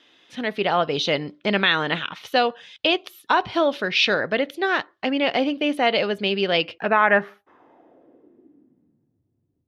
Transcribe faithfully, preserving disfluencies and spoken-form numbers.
hundred feet of elevation in a mile and a half. So it's uphill for sure, but it's not, I mean, I think they said it was maybe like about a